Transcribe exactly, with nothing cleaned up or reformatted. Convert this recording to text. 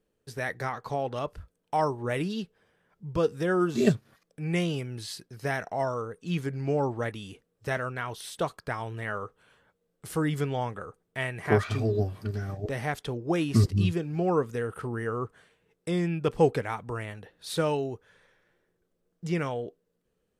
that got called up are ready, but there's yeah. names that are even more ready that are now stuck down there for even longer and have for to how long now? They have to waste mm-hmm. even more of their career in the Polkadot brand. So, you know,